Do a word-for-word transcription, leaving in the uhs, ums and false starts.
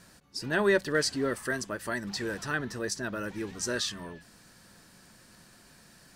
So now we have to rescue our friends by fighting them two at a time until they snap out of evil possession, or...